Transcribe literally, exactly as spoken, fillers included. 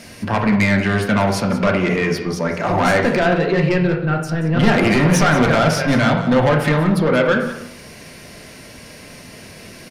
property managers. Then all of a sudden a buddy of his was like, oh, I... the guy that, yeah, he ended up not signing up. Yeah, he didn't sign with us, you know, no hard feelings, whatever.